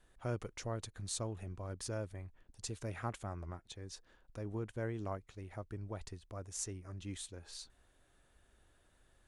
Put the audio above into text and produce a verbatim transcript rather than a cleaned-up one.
Herbert tried to console him by observing that if they had found the matches, they would very likely have been wetted by the sea and useless.